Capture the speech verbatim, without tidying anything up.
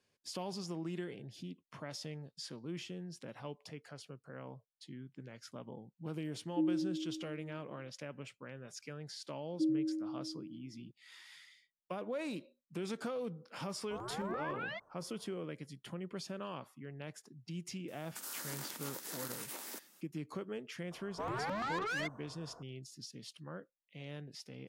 Stahls is the leader in heat pressing solutions that help take custom apparel to the next level. Whether you're a small business just starting out or an established brand that's scaling, Stahls makes the hustle easy. But wait, there's a code, Hustler twenty. Hustler twenty that gets you twenty percent off your next D T F transfer order. Get the equipment, transfers, and support your business needs to stay smart and stay